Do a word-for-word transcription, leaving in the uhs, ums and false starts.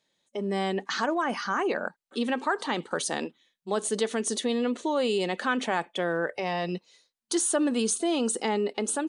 And then how do I hire even a part-time person? What's the difference between an employee and a contractor and just some of these things? And, and some